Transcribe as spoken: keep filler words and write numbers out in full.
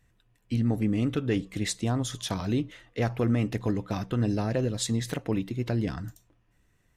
Il movimento dei Cristiano-Sociali è attualmente collocato nell'area della sinistra politica italiana.